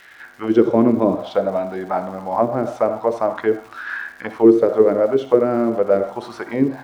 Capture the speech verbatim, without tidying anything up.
به ویژه خانم ها شنونده برنامه ما هم هستن. خواستم که این فرصت رو غنیمت بشمارم و در خصوص این